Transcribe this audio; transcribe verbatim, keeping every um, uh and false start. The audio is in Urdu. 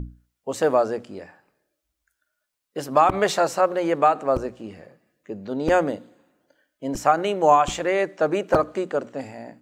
اسے واضح کیا ہے۔ اس باب میں شاہ صاحب نے یہ بات واضح کی ہے کہ دنیا میں انسانی معاشرے تبھی ترقی کرتے ہیں